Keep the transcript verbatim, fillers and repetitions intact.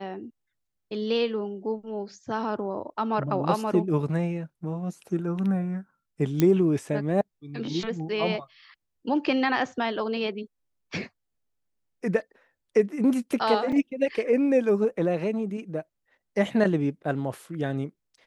الليل ونجومه والسهر وقمر أو بوظتي قمره. الأغنية بوظتي الأغنية الليل وسماء مش بس ونجوم وقمر. ممكن إن أنا أسمع الأغنية دي. إيه ده؟ إد- انت اه بتتكلمي كده كأن الأغ- الأغاني دي ده احنا اللي بيبقى المفروض يعني